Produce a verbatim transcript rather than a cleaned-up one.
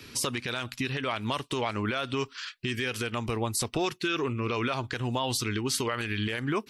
صار بكلام كتير حلو عن مرته وعن أولاده. he they're their number one supporter، وإنه لولاهم كان هو ما وصل اللي وصل وعمل اللي عمله.